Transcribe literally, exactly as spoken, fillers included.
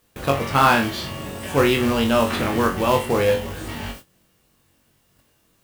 a couple times before you even really know if it's going to work well for you.